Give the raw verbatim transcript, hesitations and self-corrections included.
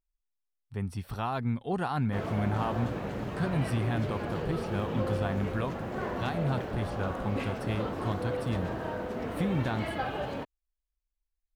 Wenn Sie Fragen oder Anmerkungen haben, können Sie Herrn Doktor Pichler unter seinem Blog reinhard pichler punkt a t kontaktieren. Vielen Dank.